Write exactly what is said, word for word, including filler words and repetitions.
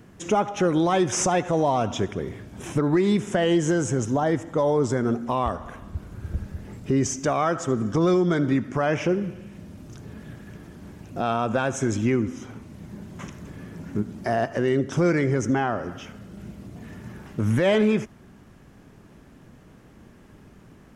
Structured life psychologically. Three phases. His life goes in an arc. He starts with gloom and depression. Uh, that's his youth, uh, including his marriage. Then he